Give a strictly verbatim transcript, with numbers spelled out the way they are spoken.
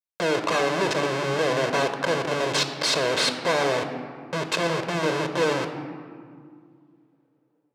So spoil, return here again.